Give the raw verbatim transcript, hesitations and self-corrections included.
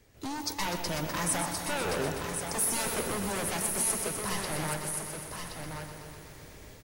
each item as a whole to see if it reveals a specific pattern or